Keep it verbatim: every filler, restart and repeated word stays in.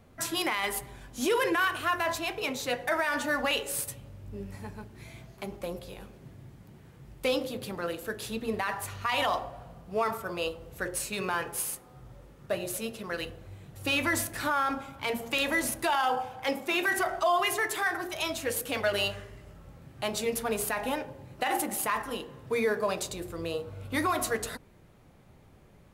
Martinez, you would not have that championship around your waist. And thank you. Thank you, Kimberly, for keeping that title warm for me for two months. But you see, Kimberly, favors come and favors go, and favors are always returned with interest, Kimberly. And June twenty-second, that is exactly what you're going to do for me. You're going to return